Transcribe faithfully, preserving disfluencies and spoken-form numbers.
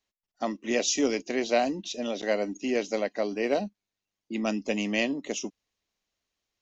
Ampliació de tres anys en les garanties de la caldera i manteniment que suposa.